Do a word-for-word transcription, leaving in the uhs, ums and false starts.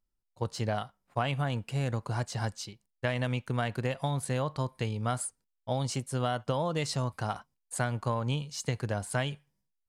こちら ファイファインケーろくはちはち ダイナミックマイクで音声をとっています。音質はどうでしょうか？参考にしてください。